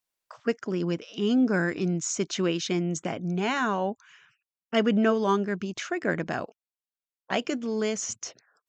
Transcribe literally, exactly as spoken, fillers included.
quickly with anger in situations that now I would no longer be triggered about. I could list